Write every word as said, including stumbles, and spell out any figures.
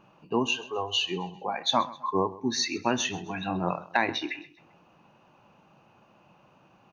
都是不能使用拐杖和不喜欢使用拐杖的代替品。